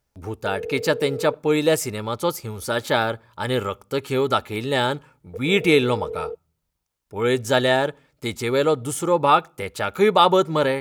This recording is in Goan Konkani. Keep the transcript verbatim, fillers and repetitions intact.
भुताटकेच्या तेंच्या पयल्या सिनेमाचोच हिंसाचार आनी रक्तखेव दाखयिल्ल्यान वीट येयल्लो म्हाका. पळयत जाल्यार तेचेवेलो दुसरो भाग तेच्याकय बाबत मरे.